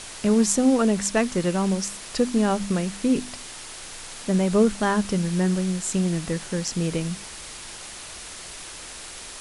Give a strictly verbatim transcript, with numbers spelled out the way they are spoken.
It was so unexpected it almost took me off my feet. Then they both laughed in remembering the scene of their first meeting.